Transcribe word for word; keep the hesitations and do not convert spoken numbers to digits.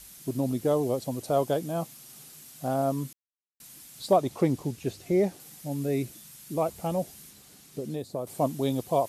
would normally go, although it's on the tailgate now. Um, slightly crinkled just here on the light panel, but near side front wing, apart